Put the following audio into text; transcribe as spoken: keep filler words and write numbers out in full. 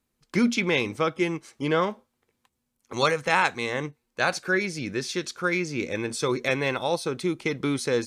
Gucci Mane, fucking, you know? What if that, man? That's crazy. This shit's crazy. And then so, and then also too, Kid Buu says,